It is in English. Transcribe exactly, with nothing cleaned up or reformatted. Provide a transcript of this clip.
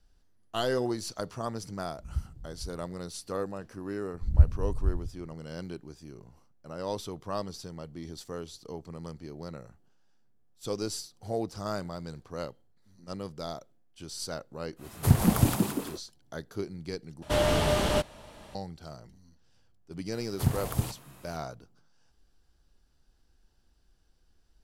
I always, I promised Matt, I said, I'm going to start my career, my pro career with you, and I'm going to end it with you. And I also promised him I'd be his first Open Olympia winner. So this whole time I'm in prep. None of that just sat right with me. Just, I couldn't get in a group for a long time. The beginning of this prep was bad.